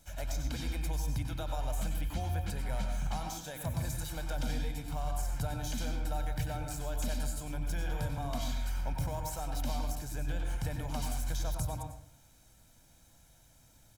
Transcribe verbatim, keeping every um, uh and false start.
Action, die billigen Tussen, die du da ballerst, sind wie Covid, Digga. Ansteck, verpiss dich mit deinen billigen Parts. Deine Stimmlage klang so, als hättest du nen Dildo im Arsch. Und Props an dich, Bahnhofsgesindel, denn du hast es geschafft, zwanzig